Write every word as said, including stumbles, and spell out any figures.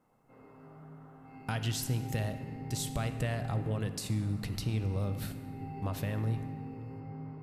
I just think that despite that, I wanted to continue to love my family.